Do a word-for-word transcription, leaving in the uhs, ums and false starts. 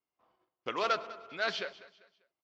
فالولد نشأ